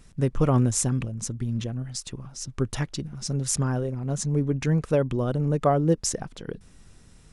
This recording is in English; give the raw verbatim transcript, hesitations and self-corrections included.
They put on the semblance of being generous to us, of protecting us, and of smiling on us, and we would drink their blood and lick our lips after it.